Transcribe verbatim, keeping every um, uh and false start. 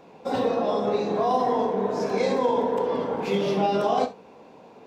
آمریکا و روسیه و کشورهای